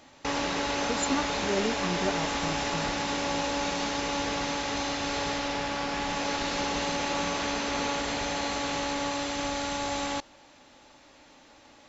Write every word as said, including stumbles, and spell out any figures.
It's not really under our control.